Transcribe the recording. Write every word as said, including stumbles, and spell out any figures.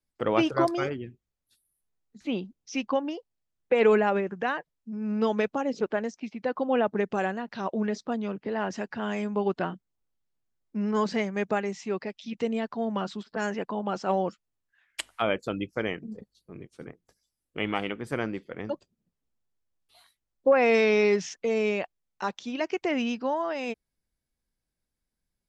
¿Probaste Sí la comí, paella? sí, sí comí, pero la verdad no me pareció tan exquisita como la preparan acá, un español que la hace acá en Bogotá. No sé, me pareció que aquí tenía como más sustancia, como más sabor. A ver, son diferentes, son diferentes. Me imagino que serán No, diferentes. pues eh, aquí la que te digo, eh,